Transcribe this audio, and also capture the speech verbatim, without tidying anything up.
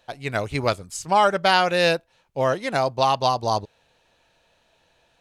you know, he wasn't smart about it or, you know, blah, blah, blah, blah.